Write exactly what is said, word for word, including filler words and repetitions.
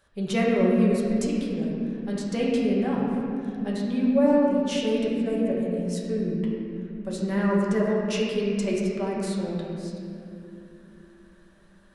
In general, he was particular and dainty enough, and knew well each shade of flavour in his food, but now the devilled chicken tasted like sawdust.